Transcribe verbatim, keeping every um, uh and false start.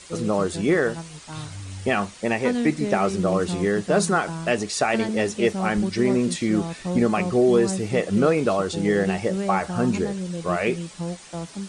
thousand dollars a year, you know, and I hit fifty thousand dollars a year, that's not as exciting as if I'm dreaming to, you know, my goal is to hit a million dollars a year and I hit five hundred, right?